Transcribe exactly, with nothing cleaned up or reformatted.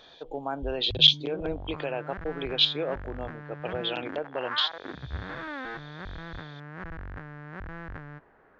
Aquesta comanda de gestió no implicarà cap obligació econòmica per la Generalitat Valenciana.